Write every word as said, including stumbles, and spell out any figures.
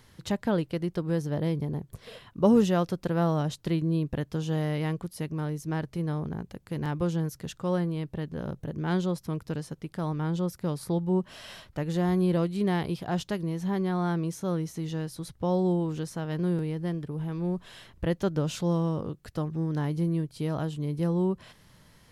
čakali, kedy to bude zverejnené. Bohužiaľ to trvalo až tri dní, pretože Ján Kuciak mali s Martinou na také náboženské školenie pred, pred manželstvom, ktoré sa týkalo manželského sľubu. Takže ani rodina ich až tak nezhaňala, mysleli si, že sú spolu, že sa venujú jeden druhému. Preto došlo k tomu nájdeniu tiel až v nedeľu.